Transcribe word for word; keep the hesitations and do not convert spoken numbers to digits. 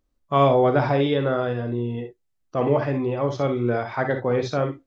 اه هو ده حقيقي. انا يعني طموح اني اوصل لحاجه كويسه،